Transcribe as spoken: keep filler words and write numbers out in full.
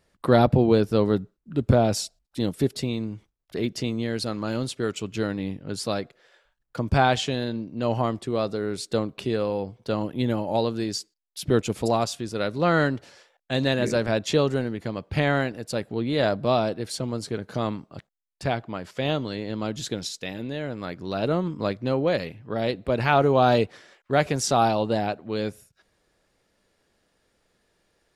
grapple with over the past, you know, fifteen to eighteen years on my own spiritual journey. It's like compassion, no harm to others, don't kill, don't, you know, all of these spiritual philosophies that I've learned. And then as I've had children and become a parent, it's like, well, yeah, but if someone's going to come attack my family, am I just going to stand there and like let them? Like, no way, right? But how do I reconcile that with